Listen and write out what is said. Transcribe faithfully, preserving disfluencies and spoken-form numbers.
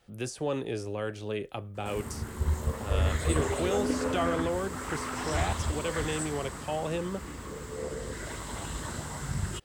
This one is largely about uh, Peter Quill, Star-Lord, Chris Pratt, whatever name you want to call him.